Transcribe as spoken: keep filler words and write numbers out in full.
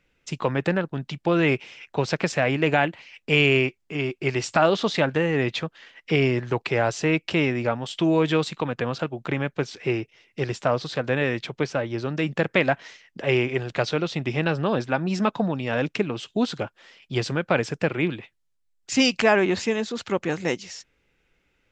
si cometen algún tipo de cosa que sea ilegal, eh, eh, el Estado social de derecho eh, lo que hace que, digamos, tú o yo, si cometemos algún crimen, pues eh, el Estado social de derecho, pues ahí es donde interpela. Eh, en el caso de los indígenas, no, es la misma comunidad el que los juzga y eso me parece terrible. Sí, claro, ellos tienen sus propias leyes.